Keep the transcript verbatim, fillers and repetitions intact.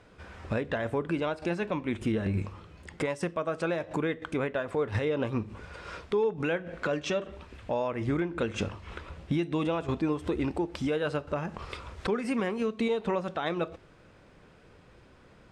भाई टाइफाइड की जांच कैसे कंप्लीट की जाएगी, कैसे पता चले एक्यूरेट कि भाई टाइफाइड है या नहीं। तो ब्लड कल्चर और यूरिन कल्चर ये दो जांच होती है दोस्तों, इनको किया जा सकता है। थोड़ी सी महंगी होती है, थोड़ा सा टाइम लगता है।